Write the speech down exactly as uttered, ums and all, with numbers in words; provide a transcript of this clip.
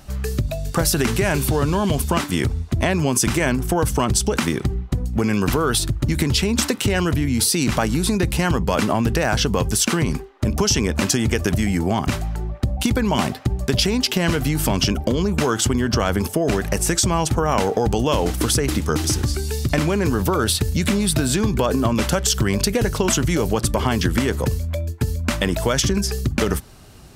Press it again for a normal front view, and once again for a front split view. When in reverse, you can change the camera view you see by using the camera button on the dash above the screen and pushing it until you get the view you want. Keep in mind, the change camera view function only works when you're driving forward at six miles per hour or below for safety purposes. And when in reverse, you can use the zoom button on the touchscreen to get a closer view of what's behind your vehicle. Any questions? Go to